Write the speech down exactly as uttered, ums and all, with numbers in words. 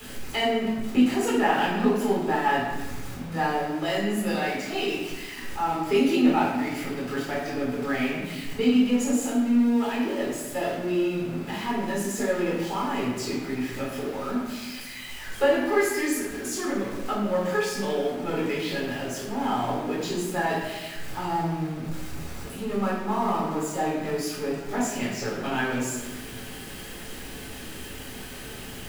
And because of that, I'm hopeful that the lens that I take, um, thinking about grief from the perspective of the brain, maybe gives us some new ideas that we hadn't necessarily applied to grief before. But of course, there's sort of a more personal motivation as well, which is that, um, you know, my mom was diagnosed with breast cancer when I was